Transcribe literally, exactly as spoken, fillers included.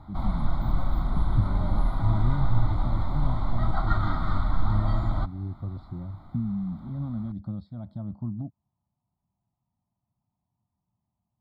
Di cosa sia? Mm, io non ho idea di cosa sia la chiave col buco.